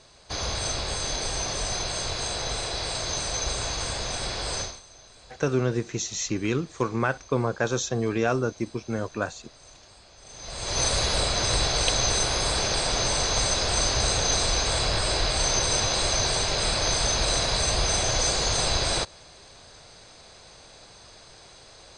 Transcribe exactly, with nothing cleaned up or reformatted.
Es tracta d'un edifici civil format com a casa senyorial de tipus neoclàssic.